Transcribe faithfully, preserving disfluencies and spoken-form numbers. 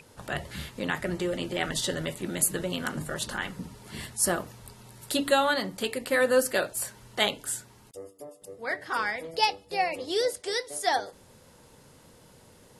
but you're not going to do any damage to them if you miss the vein on the first time. So keep going and take good care of those goats. Thanks. Work hard. Get dirty. Use good soap.